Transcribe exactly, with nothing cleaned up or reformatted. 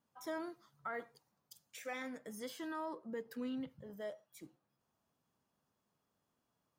Autumn are transitional between the two.